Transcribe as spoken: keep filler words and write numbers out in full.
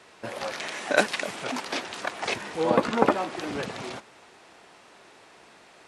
Well, come up down to the rescue.